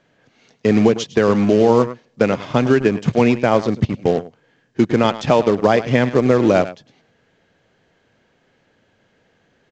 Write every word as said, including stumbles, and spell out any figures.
in which there are more than one hundred twenty thousand people who cannot tell their right hand from their left,